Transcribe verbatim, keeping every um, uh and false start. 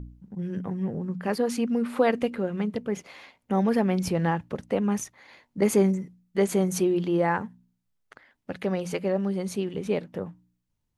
Un, un- un caso así muy fuerte que obviamente pues no vamos a mencionar por temas de, sen- de sensibilidad, porque me dice que eres muy sensible, ¿cierto?